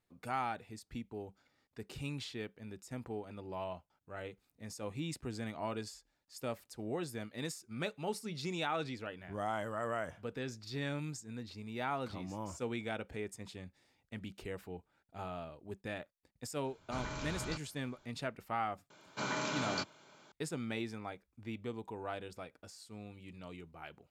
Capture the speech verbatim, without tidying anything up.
God, his people, the kingship and the temple and the law, right? And so he's presenting all this stuff towards them, and it's me- mostly genealogies right now. Right, right, right. But there's gems in the genealogies. Come on. So we got to pay attention and be careful uh, with that. And so, um, man, it's interesting in chapter five, you know, it's amazing, like, the biblical writers, like, assume you know your Bible.